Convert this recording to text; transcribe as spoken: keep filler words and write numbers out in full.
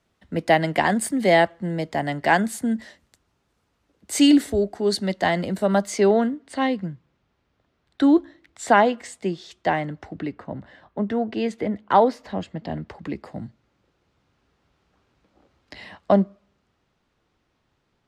mit deinen ganzen Werten, mit deinem ganzen Zielfokus, mit deinen Informationen zeigen. Du zeigst dich deinem Publikum und du gehst in Austausch mit deinem Publikum. Und